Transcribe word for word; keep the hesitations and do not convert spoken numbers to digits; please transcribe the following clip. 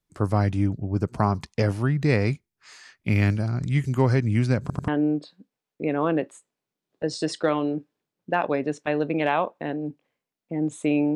provide you with a prompt every day, and uh, you can go ahead and use that. And, you know, and it's, it's just grown that way just by living it out and, and seeing